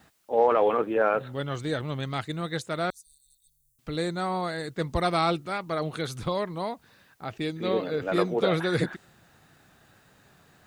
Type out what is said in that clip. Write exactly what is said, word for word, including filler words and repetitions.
Hola, buenos días. Buenos días. Bueno, me imagino que estarás pleno eh, temporada alta para un gestor, ¿no? Haciendo sí, eh, cientos locura. de